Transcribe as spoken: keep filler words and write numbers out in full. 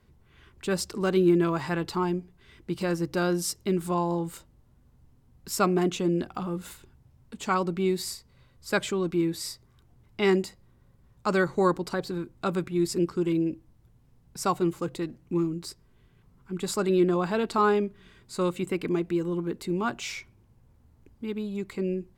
Just letting you know ahead of time, because it does involve some mention of child abuse, sexual abuse, and other horrible types of, of abuse, including self-inflicted wounds. I'm just letting you know ahead of time, so if you think it might be a little bit too much, maybe you can